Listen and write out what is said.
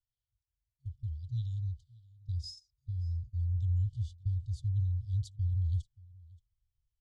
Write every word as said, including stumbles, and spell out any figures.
nahelegt, dass äh, man die Möglichkeit des sogenannten Einscrolling recht